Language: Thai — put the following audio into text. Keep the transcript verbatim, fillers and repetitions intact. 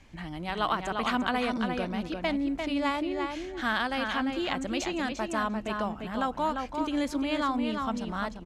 หางานยากเราอาจจะไปทำอะไรอย่างอื่นก่อนไหมที่เป็นฟรีแลนซ์หาอะไรทำที่อาจจะไม่ใช่งานประจำไปก่อนนะเราก็จริงๆเรซูเม่เรามีความสามารถ